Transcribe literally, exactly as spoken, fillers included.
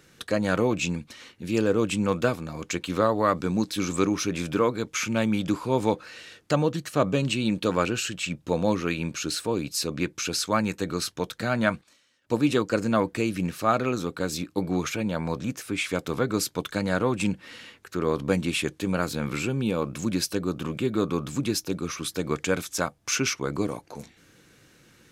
spotkania rodzin. Wiele rodzin od dawna oczekiwało, aby móc już wyruszyć w drogę, przynajmniej duchowo. Ta modlitwa będzie im towarzyszyć i pomoże im przyswoić sobie przesłanie tego spotkania, powiedział kardynał Kevin Farrell z okazji ogłoszenia modlitwy Światowego Spotkania Rodzin, które odbędzie się tym razem w Rzymie od dwudziestego drugiego do dwudziestego szóstego czerwca przyszłego roku.